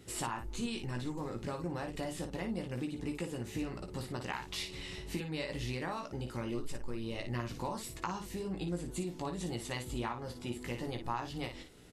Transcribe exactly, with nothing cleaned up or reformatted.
sati na drugom programu er te es-a premijerno biti prikazan film Posmatrači. Film je režirao Nikola Ljuca koji je naš gost, a film ima za cilj podizanje svesti javnosti i skretanje pažnje